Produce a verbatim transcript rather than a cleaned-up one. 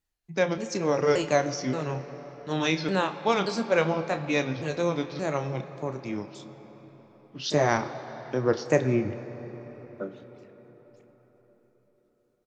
Realmente si lo va a radicar, sí o no. No me dice, no, bueno, entonces esperemos hasta el viernes. Si no te contesto, será mujer, por Dios. O sea, me parece terrible.